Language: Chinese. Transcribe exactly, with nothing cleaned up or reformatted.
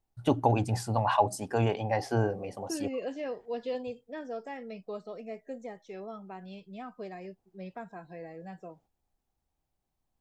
就狗已经失踪了好几个月，应该是没什么希望。对，而且我觉得你那时候在美国的时候应该更加绝望吧？你你要回来又没办法回来的那种。